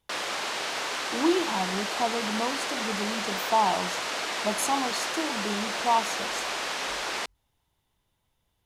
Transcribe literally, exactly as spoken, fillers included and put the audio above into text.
We have recovered most of the deleted files, but some are still being processed.